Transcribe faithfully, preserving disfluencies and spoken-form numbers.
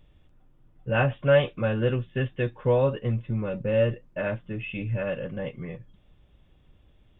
Last night my little sister crawled into my bed after she had a nightmare.